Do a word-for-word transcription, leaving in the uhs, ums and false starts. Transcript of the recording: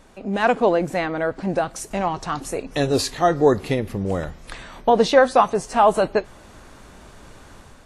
Medical examiner conducts an autopsy. And this cardboard came from where? Well, the sheriff's office tells us that